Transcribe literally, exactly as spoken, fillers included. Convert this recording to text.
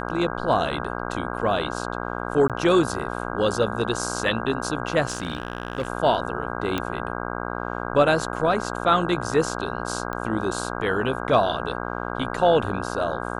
directly applied to Christ. For Joseph was of the descendants of Jesse, the father of David. But as Christ found existence through the Spirit of God, he called himself